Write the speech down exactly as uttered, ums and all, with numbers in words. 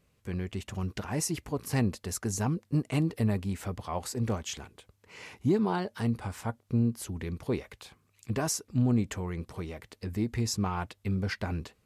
benötigt rund dreißig Prozent des gesamten Endenergieverbrauchs in Deutschland. Hier mal ein paar Fakten zu dem Projekt. Das Monitoring-Projekt W P Smart im Bestand